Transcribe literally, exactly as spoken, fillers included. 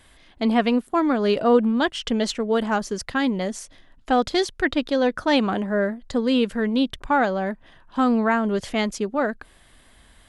and having formerly owed much to Mister Woodhouse's kindness, felt his particular claim on her to leave her neat parlour, hung round with fancy work,